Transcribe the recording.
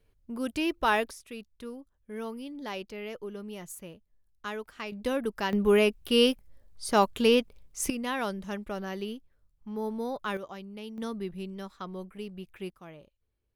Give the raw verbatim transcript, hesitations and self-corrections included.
গোটেই পাৰ্ক ষ্ট্ৰীটটো ৰঙীন লাইটেৰে ওলমি আছে আৰু খাদ্যৰ দোকানবোৰে কেক, চকলেট, চীনা ৰন্ধনপ্ৰণালী, মোমো আৰু অন্যান্য বিভিন্ন সামগ্ৰী বিক্ৰী কৰে।